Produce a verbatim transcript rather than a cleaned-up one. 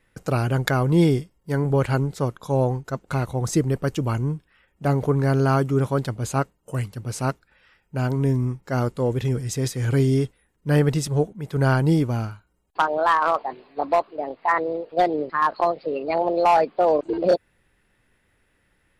อัตราดังกล่าวนี้ยังบ่ทันสอดคล้องกับค่าของชีพในปัจจุบันดังคนงานลาวอยู่นครจำปาสักแขวงจำปาสักนางหนึ่งกล่าวต่อวิทยุเอเชียเสรีในวันที่สิบหกมิถุนายนนี้ว่าฟังลาวกันระบบเรื่องการเงินค่าของชีพยังมันลอยโต